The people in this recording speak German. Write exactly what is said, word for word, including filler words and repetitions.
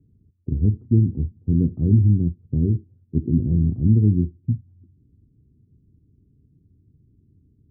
Der Häftling aus Zelle hundertzwei wird in eine andere Justiz